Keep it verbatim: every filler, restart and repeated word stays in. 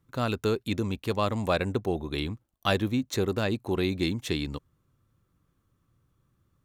കാലത്ത് ഇത് മിക്കവാറും വരണ്ടുപോകുകയും അരുവി ചെറുതായി കുറയുകയും ചെയ്യുന്നു.